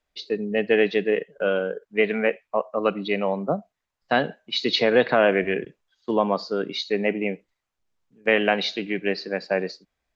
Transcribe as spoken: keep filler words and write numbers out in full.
işte ne derecede e, verim ve, alabileceğini ondan. Sen işte çevre karar veriyor. Sulaması, işte ne bileyim verilen işte gübresi vesairesi.